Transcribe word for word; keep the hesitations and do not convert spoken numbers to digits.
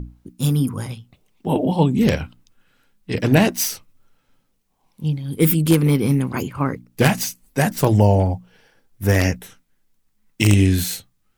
anyway. Well, well, yeah. Yeah, and that's... You know, if you're giving it in the right heart. That's that's a law that is